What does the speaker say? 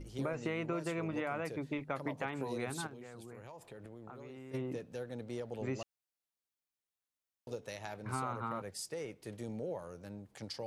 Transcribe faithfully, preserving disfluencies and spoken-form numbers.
बस यही दो जगह मुझे याद है क्योंकि काफी टाइम हो गया ना गए हुए। अभी that they have in this autocratic state to do more than control